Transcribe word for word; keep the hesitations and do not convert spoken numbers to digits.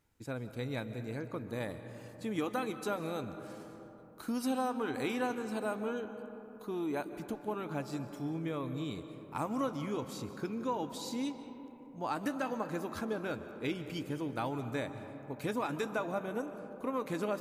이 사람이 되니 안 되니 할 건데, 지금 여당 입장은 그 사람을, A라는 사람을 그 비토권을 가진 두 명이 아무런 이유 없이, 근거 없이 뭐 안 된다고만 계속 하면은 A, B 계속 나오는데 뭐 계속 안 된다고 하면은 그러면 개정할